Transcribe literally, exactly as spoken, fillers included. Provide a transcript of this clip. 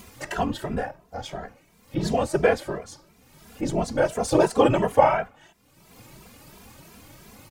It comes from that. That's right. He just wants the best for us. He just wants the best for us. So let's go to number five.